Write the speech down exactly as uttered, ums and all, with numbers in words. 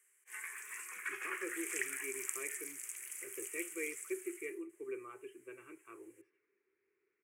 Die Tagebücher hingegen zeigten, dass der Segway prinzipiell unproblematisch in seiner Handhabung ist.